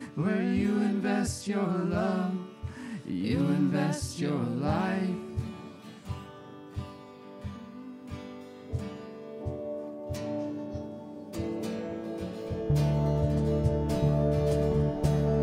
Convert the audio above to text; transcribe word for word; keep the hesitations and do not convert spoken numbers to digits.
where you invest your love, you invest your life.